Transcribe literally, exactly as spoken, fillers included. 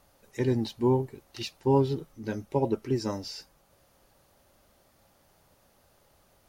Helensburgh dispose d'un port de plaisance.